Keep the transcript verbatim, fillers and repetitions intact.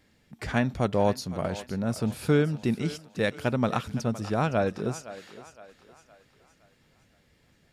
Kein Pardon zum Beispiel. Ne? So ein Film, den ich, der gerade mal achtundzwanzig Jahre alt ist,